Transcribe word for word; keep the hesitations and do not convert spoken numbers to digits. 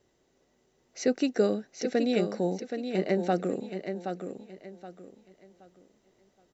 Silkygirl, Tiffany and Co, and Enfagrow.